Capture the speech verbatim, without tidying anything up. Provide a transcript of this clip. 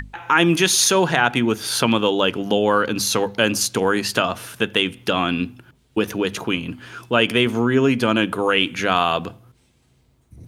I'm just so happy with some of the like lore and so- and story stuff that they've done with Witch Queen. Like they've really done a great job